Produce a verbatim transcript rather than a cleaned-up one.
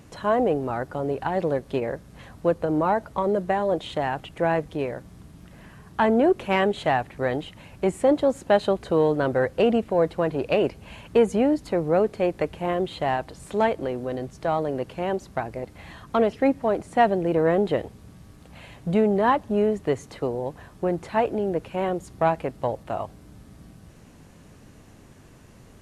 timing mark on the idler gear with the mark on the balance shaft drive gear. A new camshaft wrench, Essential Special Tool number eighty-four twenty-eight, is used to rotate the camshaft slightly when installing the cam sprocket on a three point seven liter engine. Do not use this tool when tightening the cam sprocket bolt though.